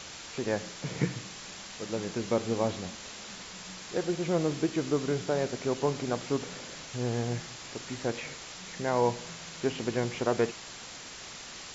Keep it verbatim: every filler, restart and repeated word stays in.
czy nie? Bo dla mnie to jest bardzo ważne. Jakby ktoś miał na zbyciu w dobrym stanie takie oponki naprzód, yy, to pisać śmiało. Jeszcze będziemy przerabiać